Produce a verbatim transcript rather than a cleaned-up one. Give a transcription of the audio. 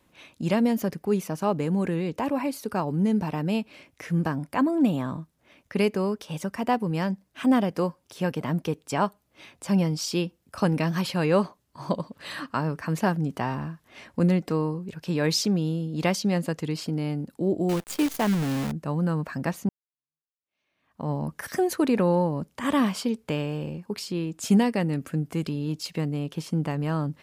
일하면서 듣고 있어서 메모를 따로 할 수가 없는 바람에 금방 까먹네요. 그래도 계속 하다 보면 하나라도 기억에 남겠죠. 정연 씨, 건강하셔요. 아유, 감사합니다. 오늘도 이렇게 열심히 일하시면서 들으시는 오오칠삼님 너무너무 반갑습니다. 어, 큰 소리로 따라 하실 때 혹시 지나가는 분들이 주변에 계신다면